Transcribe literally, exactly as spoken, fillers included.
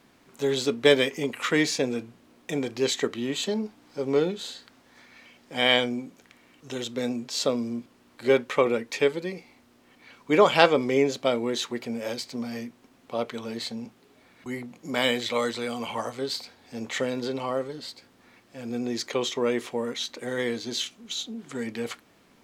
there's been an increase in the in the distribution of moose, and there's been some good productivity. We don't have a means by which we can estimate population. We manage largely on harvest and trends in harvest, and in these coastal rainforest areas, it's very difficult.